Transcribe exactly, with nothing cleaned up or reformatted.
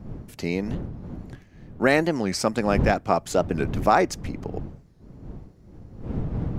fifteen. Randomly, something like that pops up and it divides people.